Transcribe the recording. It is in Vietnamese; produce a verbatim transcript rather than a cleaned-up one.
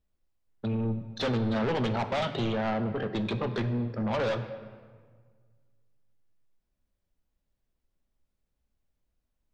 Ừm, cho mình à, lúc mà mình học á thì à, mình có thể tìm kiếm thông tin từ nó được không?